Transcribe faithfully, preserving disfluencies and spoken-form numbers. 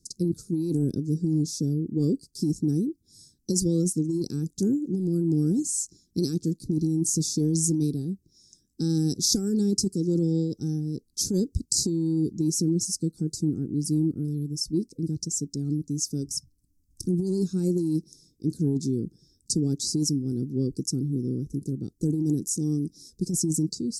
and creator of the Hulu show Woke, Keith Knight, as well as the lead actor, Lamorne Morris, and actor-comedian Sasheer Zamata. Uh, Shar and I took a little uh, trip to the San Francisco Cartoon Art Museum earlier this week and got to sit down with these folks. I really highly encourage you to watch season one of Woke. It's on Hulu. I think they're about thirty minutes long because season two